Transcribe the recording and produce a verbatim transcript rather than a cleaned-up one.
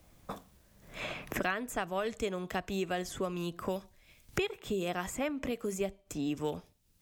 Franz a volte non capiva il suo amico, perché era sempre così attivo.